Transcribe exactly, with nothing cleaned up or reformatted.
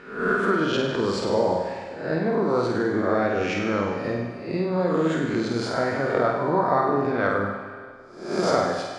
For the gentlest of all, I never was a very good rider, as you know, and in my grocery business I have got more awkward than ever. Besides,